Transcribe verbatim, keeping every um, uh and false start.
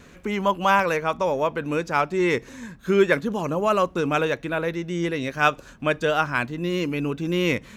ปี้มากๆเลยครับต้องบอกว่าเป็นมื้อเช้าที่คืออย่างที่บอกนะว่าเราตื่นมาเราอยากกินอะไรดีๆอะไรอย่างเงี้ยครับมาเจออาหารที่นี่เมนูที่นี่